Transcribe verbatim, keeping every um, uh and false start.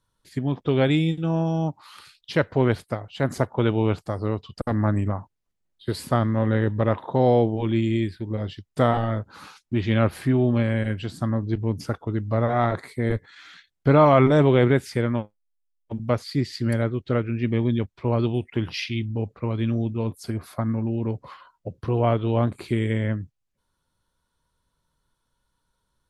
sì, molto carino, c'è povertà, c'è un sacco di povertà, soprattutto a Manila. Ci stanno le baraccopoli sulla città, vicino al fiume, ci stanno tipo un sacco di baracche, però all'epoca i prezzi erano bassissimi, era tutto raggiungibile, quindi ho provato tutto il cibo, ho provato i noodles che fanno loro, ho provato anche